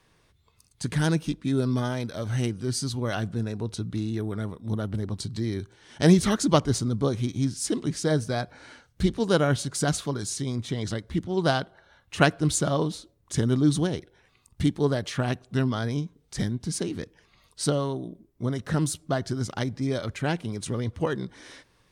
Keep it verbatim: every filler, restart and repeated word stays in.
to kind of keep you in mind of, hey, this is where I've been able to be or whatever, what I've been able to do. And he talks about this in the book. He, he simply says that people that are successful at seeing change, like people that track themselves tend to lose weight. People that track their money tend to save it. So when it comes back to this idea of tracking, it's really important.